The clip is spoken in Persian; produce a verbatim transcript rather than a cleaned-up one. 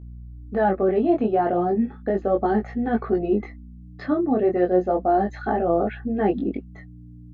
درباره دیگران قضاوت نکنید تا مورد قضاوت قرار نگیرید.